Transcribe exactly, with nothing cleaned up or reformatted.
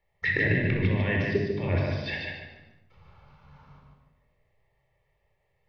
That provides us